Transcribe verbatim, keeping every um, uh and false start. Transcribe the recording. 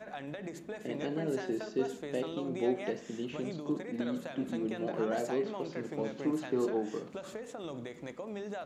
Under display fingerprint sensor plus face unlock दिया गया है। वहीं दूसरी तरफ सैमसंग के अंदर हमें side mounted fingerprint sensor plus face unlock देखने को मिल जाता है।